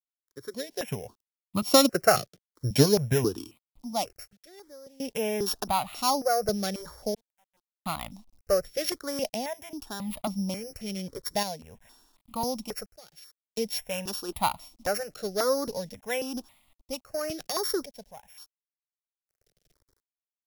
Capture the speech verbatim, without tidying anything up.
It's a great visual. Let's start at the top. Durability. Right. Durability is about how well the money holds over time, both physically and in terms of maintaining its value. Gold gets a plus. It's famously tough, doesn't corrode or degrade. Bitcoin also gets a plus.